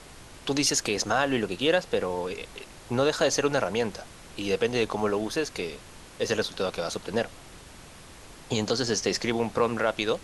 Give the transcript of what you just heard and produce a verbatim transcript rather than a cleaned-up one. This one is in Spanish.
tú dices que es malo y lo que quieras, pero eh, no deja de ser una herramienta. Y depende de cómo lo uses, que es el resultado que vas a obtener. Y entonces este, escribo un prompt rápido